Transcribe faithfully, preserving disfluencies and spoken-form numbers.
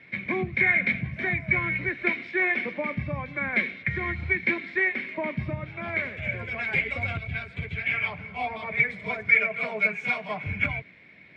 Boom J, say Sean spit some shit. The bomb's on me. Sean spit some shit. Bomb's on me. All of my things, but fit of gold and silver.